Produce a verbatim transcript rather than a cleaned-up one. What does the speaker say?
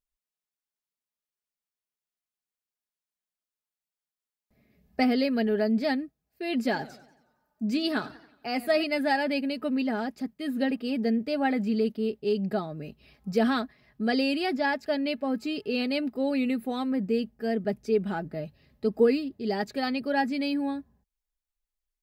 पहले मनोरंजन फिर जांच। जी हाँ, ऐसा ही नजारा देखने को मिला छत्तीसगढ़ के दंतेवाड़ा जिले के एक गांव में, जहां मलेरिया जांच करने पहुंची एएनएम को यूनिफॉर्म में देखकर बच्चे भाग गए तो कोई इलाज कराने को राजी नहीं हुआ।